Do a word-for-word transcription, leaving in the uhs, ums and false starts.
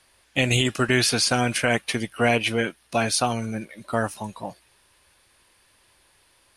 And he produced the soundtrack to "The Graduate" by Simon and Garfunkel.